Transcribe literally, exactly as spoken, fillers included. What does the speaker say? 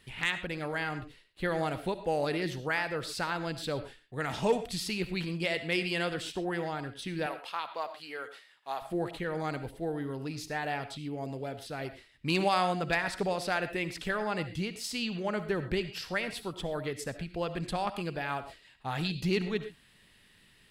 happening around Carolina football. It is rather silent, so we're going to hope to see if we can get maybe another storyline or two that'll pop up here uh, for Carolina before we release that out to you on the website. Meanwhile, on the basketball side of things, Carolina did see one of their big transfer targets that people have been talking about. Uh, he did with